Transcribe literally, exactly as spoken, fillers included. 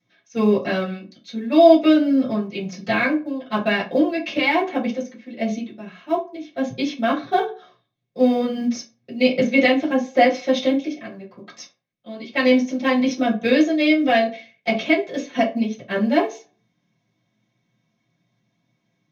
so, ähm, zu loben und ihm zu danken. Aber umgekehrt habe ich das Gefühl, er sieht überhaupt nicht, was ich mache und ne, es wird einfach als selbstverständlich angeguckt. Und ich kann ihm es zum Teil nicht mal böse nehmen, weil er kennt es halt nicht anders.